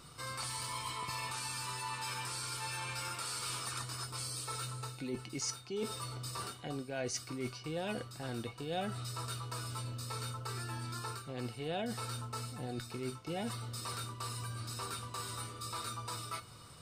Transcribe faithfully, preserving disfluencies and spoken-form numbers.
Click skip, and guys click here and here and here and click there.